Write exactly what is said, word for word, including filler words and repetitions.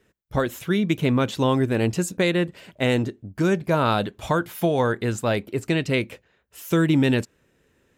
Part three became much longer than anticipated, and good God, part four is like, it's going to take thirty minutes.